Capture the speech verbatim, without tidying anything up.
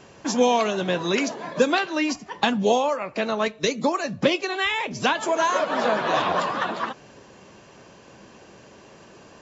There's war in the Middle East. The Middle East and war are kind of like, they go to bacon and eggs. That's what happens out there.